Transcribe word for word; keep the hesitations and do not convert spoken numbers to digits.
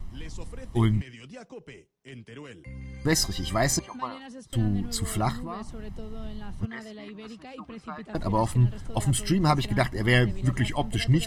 Und wässrig. Ich weiß nicht, ob er zu, zu flach war. Aber auf dem, auf dem Stream habe ich gedacht, er wäre wirklich optisch nicht